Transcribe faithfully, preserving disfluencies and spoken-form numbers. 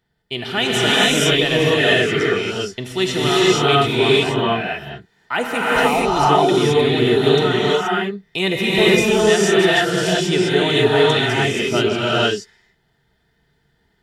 In hindsight, inflation was way too long. I think Powell was going to be a villain in real time, and if he plays the best, he was a villain in hindsight because